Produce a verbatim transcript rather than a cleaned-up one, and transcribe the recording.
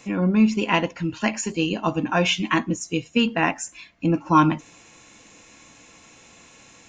It removes the added complexity of an ocean atmosphere feedbacks in the climate.